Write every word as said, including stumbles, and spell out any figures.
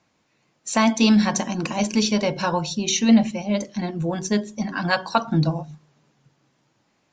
Seitdem hatte ein Geistlicher der Parochie Schönefeld einen Wohnsitz in Anger-Crottendorf.